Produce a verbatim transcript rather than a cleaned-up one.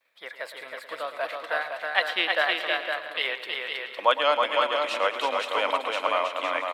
Érkeztünk Budapestre, egy héten éltünk. A magyar, magyar, magyar sajtó most folyamatosan a kínai